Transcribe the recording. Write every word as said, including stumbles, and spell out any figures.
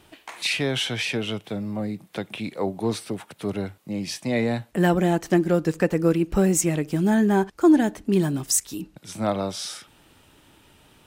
Cieszę się, że ten mój taki Augustów, który nie istnieje. Laureat nagrody w kategorii Poezja Regionalna Konrad Milanowski znalazł